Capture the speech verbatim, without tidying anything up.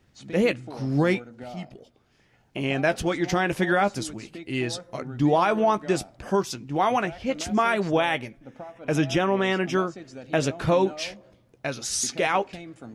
They had great people. And that's what you're trying to figure out this week is, uh, do I want this person? Do I want to hitch my wagon as a general manager, as a coach, as a scout?